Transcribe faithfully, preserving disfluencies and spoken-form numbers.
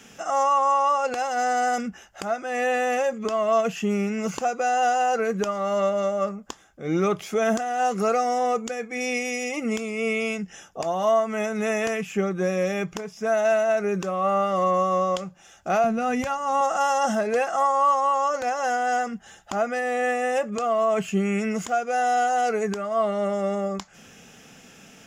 عالم همه باشین خبردار، لطف حق را ببینین آمنه شده پسردار. الا یا اهل عالم همه باشین خبردار،